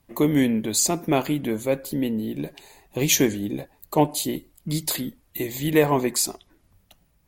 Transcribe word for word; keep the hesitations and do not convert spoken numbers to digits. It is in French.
Communes de Sainte-Marie-de-Vatimesnil, Richeville, Cantiers, Guitry et Villers-en-Vexin.